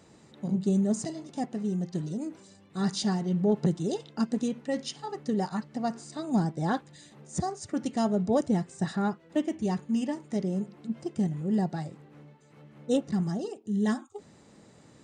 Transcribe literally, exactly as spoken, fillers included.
ඔහුගේ නොසැලෙන කැපවීම තුළින් ආචාර්ය බෝපගේ අපගේ ප්‍රජාව තුළ අර්ථවත් සංවාදයක්, සංස්කෘතික අවබෝධයක් සහ ප්‍රගතියක් නිරන්තරයෙන් ඉටි කරනු ලබයි. ඒ තමයි ලං